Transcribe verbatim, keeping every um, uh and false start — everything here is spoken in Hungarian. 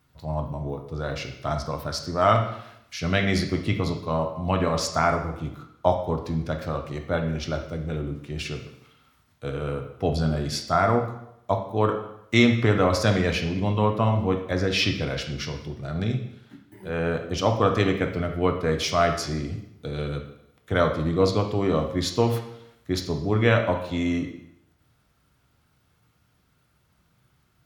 hatvanhatban volt az első táncdalfesztivál, és ha megnézzük, hogy kik azok a magyar sztárok, akik akkor tűntek fel a képernyőn, és lettek belőlük később popzenei sztárok, akkor én például személyesen úgy gondoltam, hogy ez egy sikeres műsor tud lenni, és akkor a té vé kettőnek volt egy svájci kreatív igazgatója, Christoph, Christoph Burger, aki